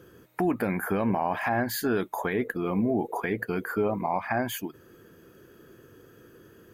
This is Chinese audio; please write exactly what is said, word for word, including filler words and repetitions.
不等壳毛憨是葵革目葵革科毛憨属的。